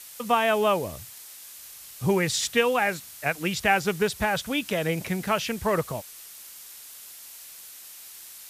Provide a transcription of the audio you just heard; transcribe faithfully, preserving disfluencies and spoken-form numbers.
Vailoa, who is still, as at least as of this past weekend, in concussion protocol.